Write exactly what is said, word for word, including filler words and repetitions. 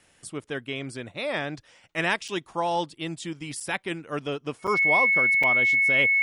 with their games in hand and actually crawled into the second or the, the first wildcard spot, I should say,